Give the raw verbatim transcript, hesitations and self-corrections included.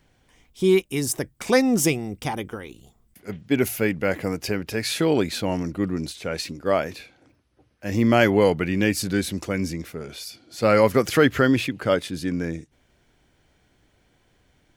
Here is the cleansing category. A bit of feedback on the Timber text. Surely Simon Goodwin's chasing great, and he may well, but he needs to do some cleansing first. So I've got three premiership coaches in there.